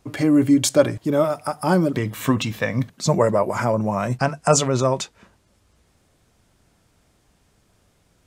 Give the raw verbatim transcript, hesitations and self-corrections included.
a peer-reviewed study. You know, I, I'm a big fruity thing. Let's not worry about how and why. And as a result,